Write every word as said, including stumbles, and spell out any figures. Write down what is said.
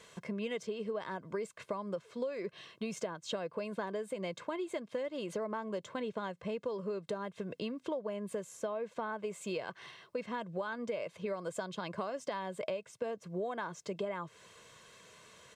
a community who are at risk from the flu. New stats show Queenslanders in their twenties and thirties are among the twenty-five people who have died from influenza so far this year. We've had one death here on the Sunshine Coast as experts warn us to get our